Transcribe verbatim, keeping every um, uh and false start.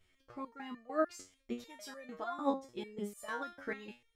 program works. The kids are involved in this salad creation.